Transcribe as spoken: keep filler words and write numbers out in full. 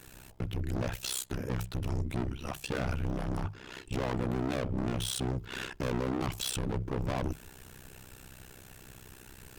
och de gläfste efter de gula fjärilarna, jagade näbbmössen eller nafsade på vall.